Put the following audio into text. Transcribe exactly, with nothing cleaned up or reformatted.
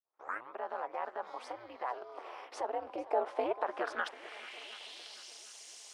Membre de la llar de mossèn Vidal. Sabrem què cal fer perquè els nostres...